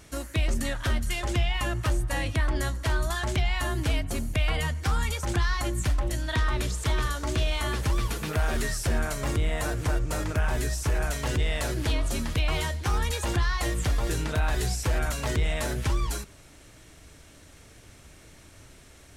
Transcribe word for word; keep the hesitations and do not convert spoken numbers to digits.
Ту песню о тебе постоянно в голове. Мне теперь одной не справиться. Ты нравишься мне. Нравишься мне, нравишься мне. Мне теперь одной не справиться. Ты нравишься мне.